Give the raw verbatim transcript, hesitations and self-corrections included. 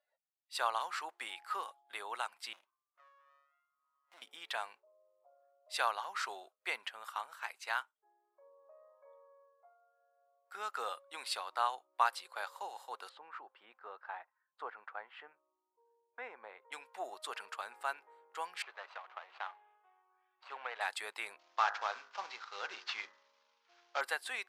小老鼠比克流浪记第一章，小老鼠变成航海家。哥哥用小刀把几块厚厚的松树皮割开，做成船身。妹妹用布做成船帆，装饰在小船上。兄妹俩决定把船放进河里去，而在最